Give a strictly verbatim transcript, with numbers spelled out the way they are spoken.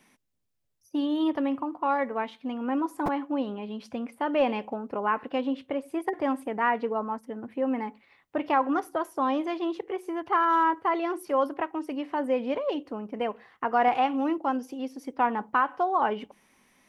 Sim, eu também concordo. Acho que nenhuma emoção é ruim. A gente tem que saber, né, controlar, porque a gente precisa ter ansiedade, igual mostra no filme, né? Porque algumas situações a gente precisa estar tá, tá ali ansioso para conseguir fazer direito, entendeu? Agora, é ruim quando se- isso se torna patológico.